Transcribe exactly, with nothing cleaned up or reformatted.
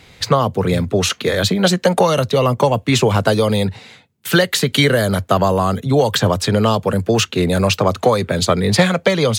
naapurien puskia. Ja siinä sitten koirat, joilla on kova pisuhätä jo, niin fleksikireenä tavallaan juoksevat sinne naapurin puskiin ja nostavat koipensa. Niin sehän peli on